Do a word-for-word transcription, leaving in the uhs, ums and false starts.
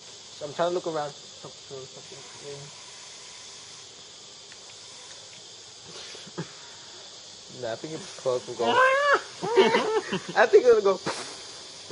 So I'm trying to look around. Nah, I think it's close. We'll go. I think it'll go.